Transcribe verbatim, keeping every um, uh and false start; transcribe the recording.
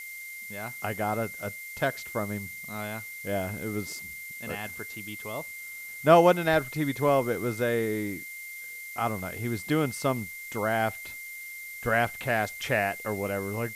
Yeah. I got a, a text from him. Oh, yeah? Yeah, it was... An uh, ad for T B twelve? No, it wasn't an ad for T B twelve. It was a... I don't know. He was doing some draft... draft cast chat or whatever. Like,